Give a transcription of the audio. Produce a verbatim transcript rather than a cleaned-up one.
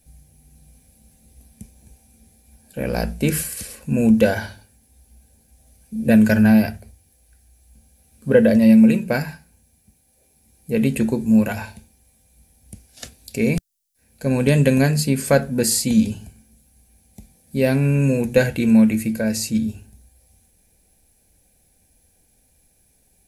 relatif mudah. Dan karena keberadaannya yang melimpah, jadi cukup murah. Oke. Kemudian dengan sifat besi yang mudah dimodifikasi.